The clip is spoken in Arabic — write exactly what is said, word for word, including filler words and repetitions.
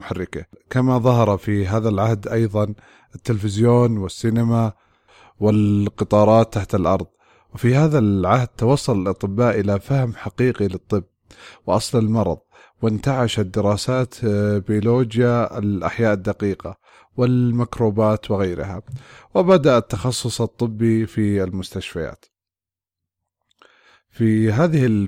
محركة، كما ظهر في هذا العهد أيضا التلفزيون والسينما والقطارات تحت الأرض. وفي هذا العهد توصل الأطباء إلى فهم حقيقي للطب وأصل المرض، وانتعشت دراسات بيولوجيا الأحياء الدقيقة والميكروبات وغيرها، وبدأ التخصص الطبي في المستشفيات. في هذه